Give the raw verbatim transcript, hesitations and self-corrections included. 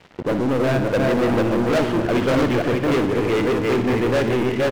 Cuando uno da también los plazos, habitualmente se septiembre, que es el mes de edad